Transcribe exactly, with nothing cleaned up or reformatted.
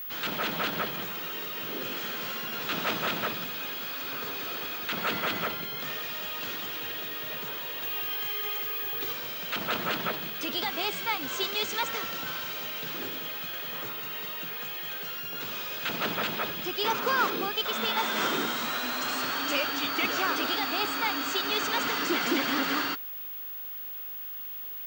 敵がベース内に侵入しました。敵がコアを攻撃しています。敵敵がベース内に侵入しました。